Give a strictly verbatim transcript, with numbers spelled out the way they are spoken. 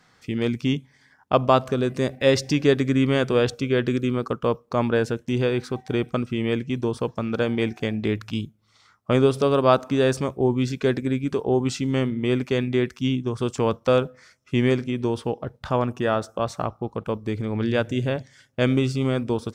Female की। अब बात कर लेते हैं एसटी कैटेगरी में, तो एसटी कैटेगरी में कट ऑफ कम रह सकती है, एक सौ तिरपन फीमेल की, दो सौ पंद्रह मेल कैंडिडेट की। वहीं दोस्तों अगर बात की जाए इसमें ओबीसी कैटेगरी की, तो ओबीसी में मेल कैंडिडेट की दो सौ चौहत्तर, फीमेल की दो सौ अट्ठावन के आसपास आपको कट ऑफ देखने को मिल जाती है। एमबीसी में दो सौ